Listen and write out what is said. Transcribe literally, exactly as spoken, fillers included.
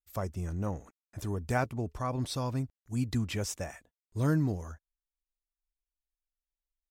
fight the unknown. And through adaptable problem solving, we do just that. Learn more